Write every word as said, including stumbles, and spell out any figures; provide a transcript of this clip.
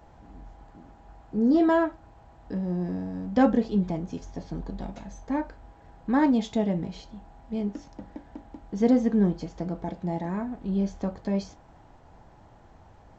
nie ma yy, dobrych intencji w stosunku do Was, tak? Ma nieszczere myśli, więc zrezygnujcie z tego partnera. Jest to ktoś